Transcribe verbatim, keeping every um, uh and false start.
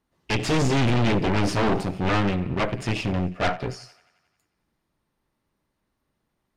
It is usually the result of learning, repetition and practice.